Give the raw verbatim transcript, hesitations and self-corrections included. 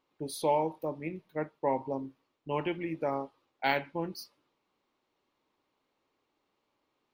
to solve the min-cut problem, notably the Edmonds